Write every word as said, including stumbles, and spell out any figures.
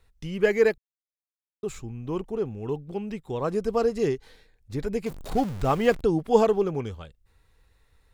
টি ব্যাগের একটা এত সুন্দর করে মোড়কবন্দী করা যেতে পারে যে, যেটা দেখে খুব দামি একটা উপহার বলে মনে হয়।